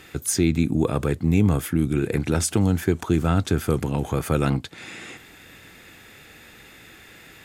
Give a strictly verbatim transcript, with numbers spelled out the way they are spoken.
C D U-Arbeitnehmerflügel Entlastungen für private Verbraucher verlangt.